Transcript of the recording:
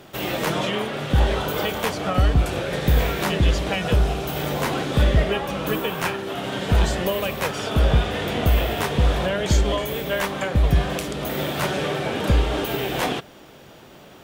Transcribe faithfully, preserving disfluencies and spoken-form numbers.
Would you take this card and just kind of rip, rip it in half? Just low like this. Very slowly, very carefully.